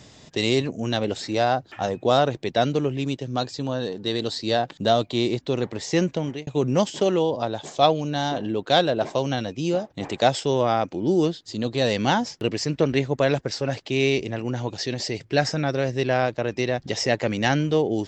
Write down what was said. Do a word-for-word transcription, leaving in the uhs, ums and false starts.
tener una velocidad adecuada, respetando los límites máximos de, de velocidad, dado que esto representa un riesgo no solo a la fauna local, a la fauna nativa, en este caso a pudúes, sino que además representa un riesgo para las personas que en algunas ocasiones se desplazan a través de la carretera, ya sea caminando o